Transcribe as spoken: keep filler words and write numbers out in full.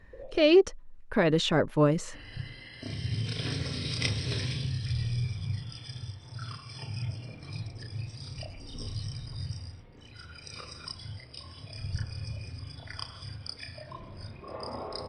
"Kate!" cried a sharp voice.